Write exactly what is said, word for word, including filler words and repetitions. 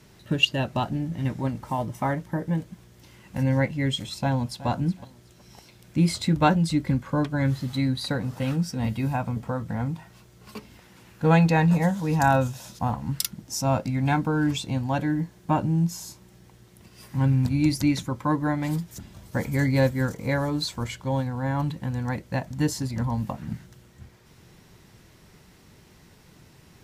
push that button and it wouldn't call the fire department. And then right here is your silence button. These two buttons you can program to do certain things, and I do have them programmed. Going down here, we have um, so your numbers and letter buttons. And you use these for programming. Right here you have your arrows for scrolling around, and then right that this is your home button.